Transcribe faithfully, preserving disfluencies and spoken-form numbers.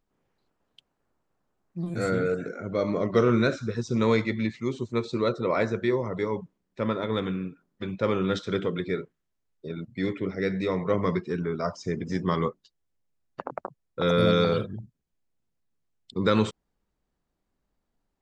ماشي. آه، هبقى مأجره للناس بحيث ان هو يجيب لي فلوس، وفي نفس الوقت لو عايز ابيعه هبيعه بثمن اغلى من من ثمن اللي انا اشتريته قبل كده. البيوت والحاجات دي عمرها ما بتقل، بالعكس هي بتزيد مع الوقت. حلو آه، أوي. ده نص.